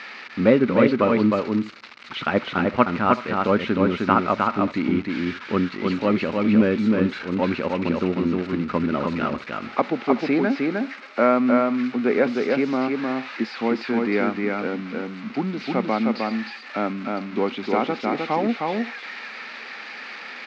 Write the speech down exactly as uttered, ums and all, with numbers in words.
Meldet, Meldet euch bei uns, bei uns. Schreibt, schreibt Podcast at deutsche Startups punkt de und ich freue mich auf E-Mails und freue mich auf Sponsoren für die kommenden Ausgaben. Apropos Szene, ähm, ähm, unser erstes Thema ist heute der, der ähm, Bundesverband ähm, Deutsche Startups e V